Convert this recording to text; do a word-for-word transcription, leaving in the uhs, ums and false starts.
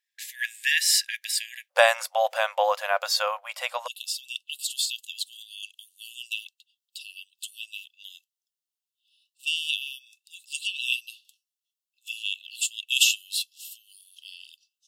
For this episode of Ben's Bullpen Bulletin episode, we take a look at some of the extra stuff that was going on around that time during that month. The, um, looking in the actual issues for uh,